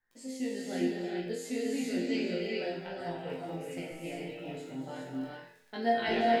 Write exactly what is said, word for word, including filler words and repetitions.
是选择like the two leads or things or they like I can't wait for the tenth year of course come back and then I